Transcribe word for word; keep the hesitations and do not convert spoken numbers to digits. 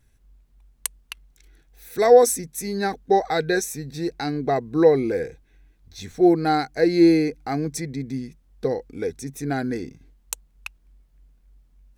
Flawɔsiti nyakpɔ aɖe si dzi aŋgba blɔ le dziƒo na eye aŋutiɖiɖi tɔ le titina nɛ.